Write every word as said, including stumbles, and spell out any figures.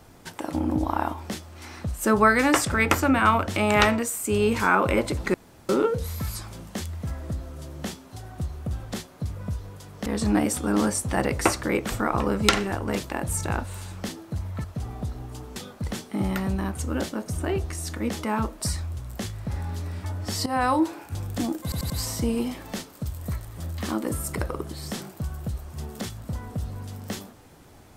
that one a while. So we're gonna scrape some out and see how it goes. There's a nice little aesthetic scrape for all of you that like that stuff. And that's what it looks like, scraped out. So, let's see how this goes.